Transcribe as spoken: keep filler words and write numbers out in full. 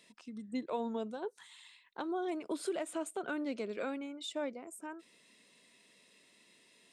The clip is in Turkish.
çok iyi bir dil olmadan. Ama hani usul esastan önce gelir. Örneğini şöyle, sen